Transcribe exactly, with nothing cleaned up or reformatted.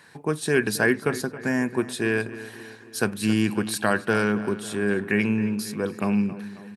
कुछ डिसाइड कर सकते हैं, कुछ सब्जी, कुछ स्टार्टर, कुछ ड्रिंक्स वेलकम